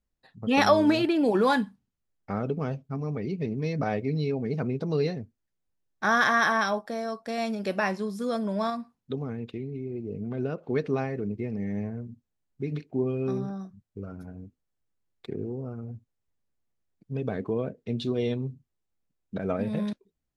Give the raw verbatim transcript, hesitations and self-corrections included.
Hoặc Nghe Âu là Mỹ đi ngủ luôn. ờ đúng rồi, không ở Mỹ thì mấy bài kiểu như Âu Mỹ thập niên tám mươi á. À à à, ok ok, những cái bài du dương đúng không? Đúng rồi, kiểu như dạng My Love của Westlife rồi này kia nè, Big Big World, Ờ. là kiểu ờ, mấy bài của em tui em, đại loại hết. Ừ.